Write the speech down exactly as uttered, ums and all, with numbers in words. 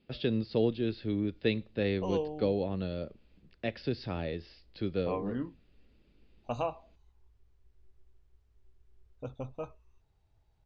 Russian soldiers who think they oh. would go on a exercise to the. How are you? Haha.